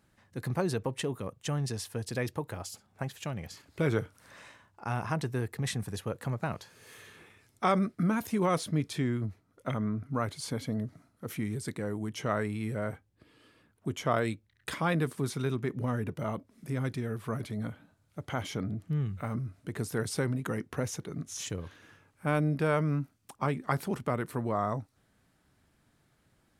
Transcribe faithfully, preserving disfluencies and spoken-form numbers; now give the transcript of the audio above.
The composer Bob Chilcott joins us for today's podcast. Thanks for joining us. Pleasure. Uh, how did the commission for this work come about? Um, Matthew asked me to um, write a setting a few years ago, which I, uh, which I kind of was a little bit worried about, the idea of writing a, a passion, mm. um, because there are so many great precedents. Sure. And um, I, I thought about it for a while.